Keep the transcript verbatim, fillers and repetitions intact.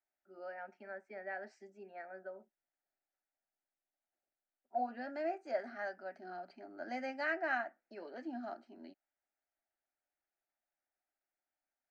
歌，然后听到现在的十几年了都。我觉得梅梅姐她的歌挺好听的，Lady Gaga 有的挺好听的。